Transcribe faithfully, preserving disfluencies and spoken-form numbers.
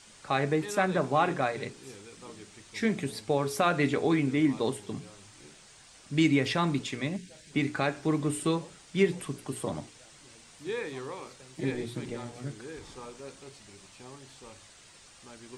Kaybetsen de var gayret. Çünkü spor sadece oyun değil dostum. Bir yaşam biçimi, bir kalp vurgusu, bir tutku sonu. Ne diyorsun genel olarak?